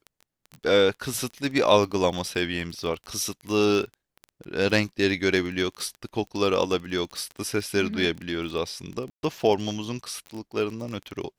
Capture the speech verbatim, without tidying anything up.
e, kısıtlı bir algılama seviyemiz var. Kısıtlı e, renkleri görebiliyor, kısıtlı kokuları alabiliyor, kısıtlı Hı sesleri hı. duyabiliyoruz aslında. Bu da formumuzun kısıtlılıklarından ötürü